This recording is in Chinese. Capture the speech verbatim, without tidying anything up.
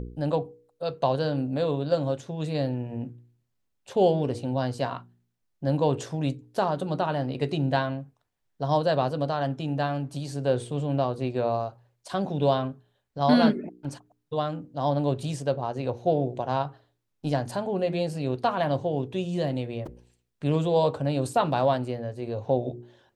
能够呃保证没有任何出现错误的情况下，能够处理大这么大量的一个订单，然后再把这么大量订单及时的输送到这个仓库端，然后让仓库端、嗯、然后能够及时的把这个货物把它，你想仓库那边是有大量的货物堆积在那边，比如说可能有上百万件的这个货物，